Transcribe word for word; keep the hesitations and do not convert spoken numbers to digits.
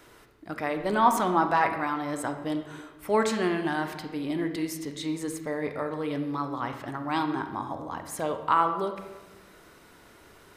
Okay, then also my background is I've been fortunate enough to be introduced to Jesus very early in my life and around that my whole life. So I look